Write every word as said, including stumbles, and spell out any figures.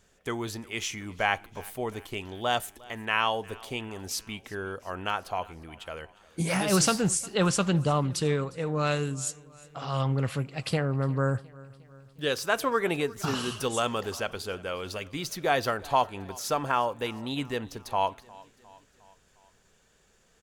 there was an issue back before the king left, and now the king and the speaker are not talking to each other. Yeah, it was is... something. It was something dumb too. It was. Oh, I'm gonna forget. I can't remember. Yeah, so that's where we're gonna get to the dilemma of this episode, though. Is like these two guys aren't talking, but somehow they need them to talk.